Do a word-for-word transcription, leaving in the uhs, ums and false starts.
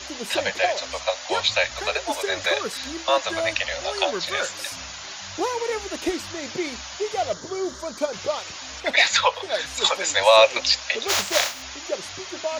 食べたりちょっと格好したりとかでも全然満足できるような感じですね。そう、そうですね、ワーズチって言います。